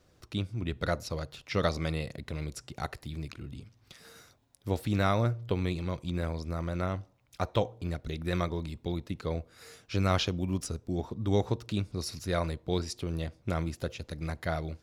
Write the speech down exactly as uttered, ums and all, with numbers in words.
bude pracovať čoraz menej ekonomicky aktívnych ľudí. Vo finále to mimo iného znamená, a to i napriek demagógii politikov, že naše budúce dôchodky zo sociálnej poisťovne nám vystačia tak na kávu